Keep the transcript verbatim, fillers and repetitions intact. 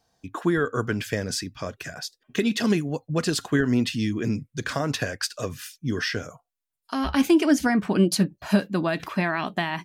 a queer urban fantasy podcast. Can you tell me what, what does queer mean to you in the context of your show? Uh, I think it was very important to put the word queer out there